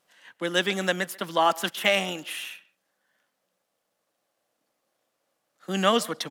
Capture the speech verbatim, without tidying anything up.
We're living in the midst of lots of change. Who knows what tomorrow